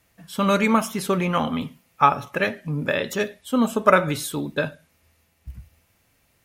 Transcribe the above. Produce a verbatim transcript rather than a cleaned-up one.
Sono rimasti solo i nomi, altre, invece, sono sopravvissute.